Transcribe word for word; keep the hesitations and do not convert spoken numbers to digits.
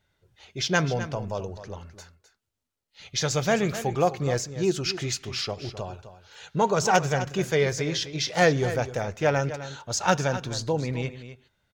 És nem mondtam valótlant. És az a velünk fog lakni, ez Jézus Krisztusra utal. Maga az advent kifejezés is eljövetelt jelent, az adventus domini,